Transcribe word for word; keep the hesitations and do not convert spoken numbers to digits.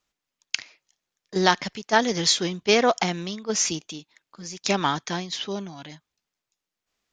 La capitale del suo impero è Mingo City, così chiamata in suo onore.